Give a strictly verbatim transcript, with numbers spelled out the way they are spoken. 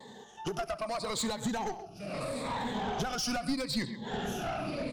Répète après moi, j'ai reçu la vie d'en haut. J'ai reçu la vie de Dieu.